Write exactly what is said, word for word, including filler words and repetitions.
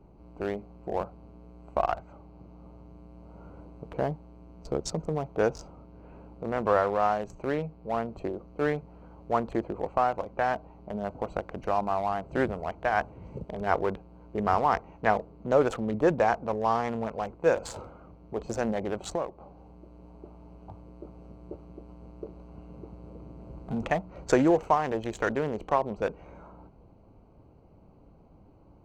three, four, five. Okay, so it's something like this. Remember, I rise three, one, two, three, one, two, three, four, five, like that, and then of course I could draw my line through them like that, and that would be my line. Now, notice when we did that, the line went like this, which is a negative slope. Okay, so you will find as you start doing these problems that